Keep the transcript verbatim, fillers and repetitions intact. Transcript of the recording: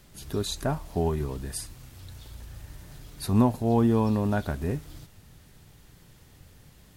ふとした法要です。その法要の中で